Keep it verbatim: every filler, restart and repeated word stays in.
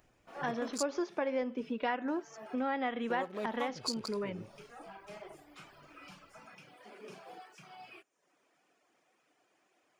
Els esforços per identificar-los no han arribat a res concloent.